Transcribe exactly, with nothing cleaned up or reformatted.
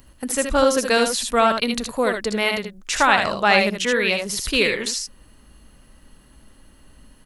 And suppose a ghost brought into court demanded trial by a jury of his peers.